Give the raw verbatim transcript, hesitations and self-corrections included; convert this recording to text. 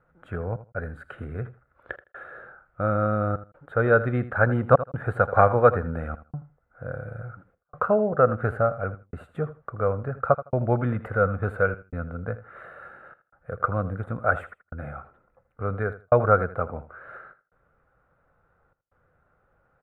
아렌스키. 어, 저희 아들이 다니던 회사 과거가 됐네요. 에, 카카오라는 회사 알고 계시죠? 그 가운데 카카오 모빌리티라는 회사를 다녔는데 에, 그만둔 게 좀 아쉽네요. 그런데 사업을 하겠다고